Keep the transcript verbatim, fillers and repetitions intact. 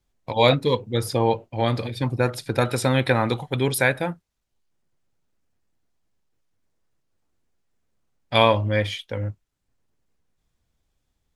هو انتوا بس هو هو انتوا اصلا في تالتة في تالتة ثانوي كان عندكم حضور ساعتها؟ اه، ماشي تمام.